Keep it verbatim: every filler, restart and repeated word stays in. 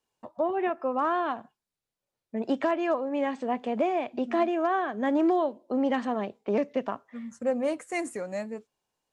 暴力は怒りを生み出すだけで、怒りは何も生み出さないって言ってた。それメイクセンスよね。